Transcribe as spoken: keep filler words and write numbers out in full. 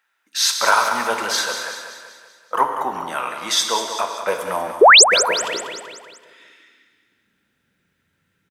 Správně vedle sebe. Ruku měl jistou a pevnou, jako vždy.